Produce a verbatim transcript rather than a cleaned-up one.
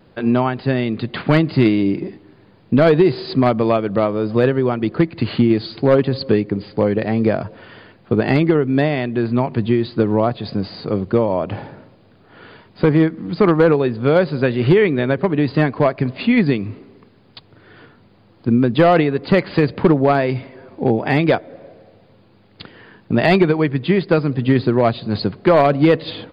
nineteen to twenty. Know this, my beloved brothers, let everyone be quick to hear, slow to speak, and slow to anger. For the anger of man does not produce the righteousness of God. So if you sort of read all these verses as you're hearing them, they probably do sound quite confusing. The majority of the text says, put away all anger. And the anger that we produce doesn't produce the righteousness of God, yet